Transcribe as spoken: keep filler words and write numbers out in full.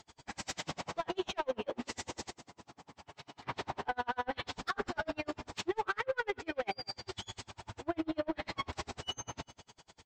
Let me show you. Uh, I'll tell you. No, I want to do it. When you